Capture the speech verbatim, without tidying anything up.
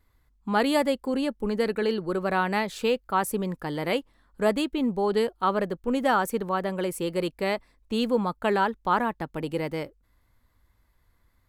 மரியாதைக்குரிய புனிதர்களில் ஒருவரான ஷேக் காசிமின் கல்லறை, ரதீப்பின் போது அவரது புனித ஆசீர்வாதங்களை சேகரிக்க தீவு மக்களால் பாராட்டப்படுகிறது.